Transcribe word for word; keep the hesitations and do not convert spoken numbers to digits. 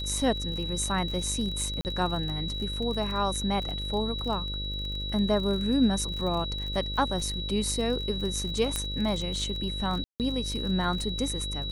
certainly resigned their seats in the government before the House met at four o'clock, and there were rumors abroad that others would do so if the suggested measures should be found really to amount to disestablishment.